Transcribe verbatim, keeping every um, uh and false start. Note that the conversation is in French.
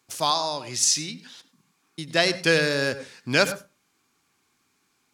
fort ici, d'être euh, neuf.